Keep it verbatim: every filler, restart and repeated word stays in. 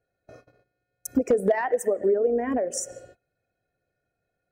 Because that is what really matters.